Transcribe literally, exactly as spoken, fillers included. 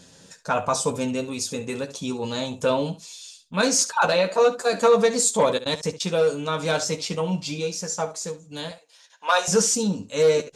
O cara passou vendendo isso, vendendo aquilo, né? Então, mas, cara, é aquela, aquela velha história, né? Você tira, na viagem você tira um dia e você sabe que você, né? Mas assim, é,